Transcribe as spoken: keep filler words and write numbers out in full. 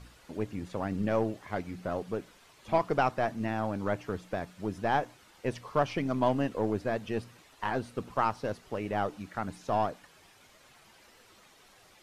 with you, so I know how you felt. But talk about that now in retrospect. Was that as crushing a moment, or was that just as the process played out, you kind of saw it?